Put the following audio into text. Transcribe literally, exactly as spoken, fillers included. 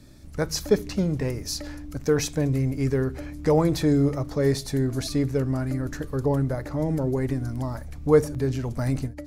That's fifteen days that they're spending either going to a place to receive their money or, or going back home or waiting in line with digital banking.